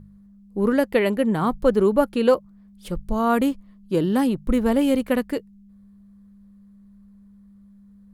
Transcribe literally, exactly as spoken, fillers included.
உருளக்கிழங்கு நாப்பது ரூபா கிலோ. யப்பாடி, எல்லாம் இப்படி விலை ஏறி கிடக்கு.